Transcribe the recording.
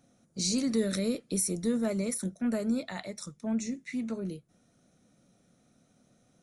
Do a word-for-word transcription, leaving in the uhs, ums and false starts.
Gilles de Rais et ses deux valets sont condamnés à être pendus puis brûlés.